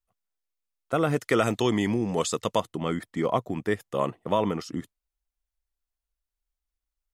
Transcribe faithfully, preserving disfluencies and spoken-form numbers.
Tällä hetkellä hän toimii muun muassa tapahtumayhtiö Akun tehtaan ja valmennusyhtiö